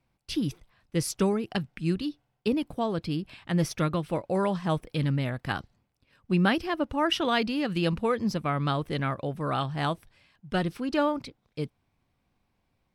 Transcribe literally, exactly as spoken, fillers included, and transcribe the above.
Teeth, the story of beauty, inequality, and the struggle for oral health in America. We might have a partial idea of the importance of our mouth in our overall health, but if we don't,